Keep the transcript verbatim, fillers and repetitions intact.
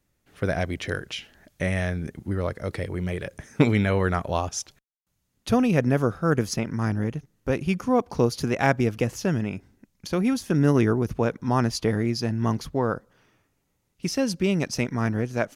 for the Abbey Church. And we were like, okay, we made it. We know we're not lost. Tony had never heard of Saint Meinrad, but he grew up close to the Abbey of Gethsemane, so he was familiar with what monasteries and monks were. He says being at Saint Meinrad that